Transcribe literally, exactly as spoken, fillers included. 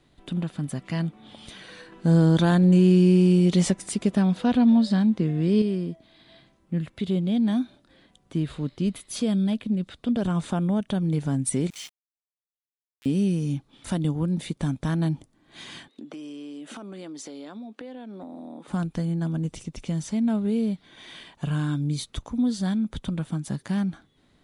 mitondra fanjakana. Raha ny resakitsika tamin'ny fara moa zany dia hoe ny olom-pirenena dia voadidy tsy anaiky ny mpitondra raha mifanohatra amin'ny evanjely. E fanehoany ny fitantanany. Dia fanohy amin'izay ihany mon père no fanontaniana manetikitika ny saina hoe raha misy tokoa moa zany ny mpitondra fanjakana